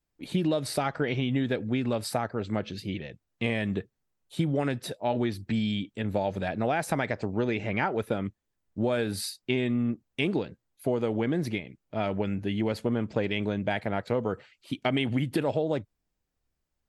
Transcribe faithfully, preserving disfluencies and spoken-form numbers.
he loved soccer, and he knew that we loved soccer as much as he did. And he wanted to always be involved with that. And the last time I got to really hang out with him was in England for the women's game, uh, when the U S women played England back in October. He, I mean, we did a whole like